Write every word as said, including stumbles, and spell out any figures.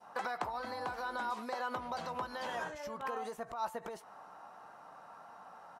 call नहीं लगाना अब मेरा नंबर तो वन है, शूट करूँ जैसे पास से पे